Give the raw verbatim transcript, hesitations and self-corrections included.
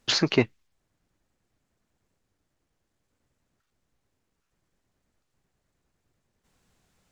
Musun ki?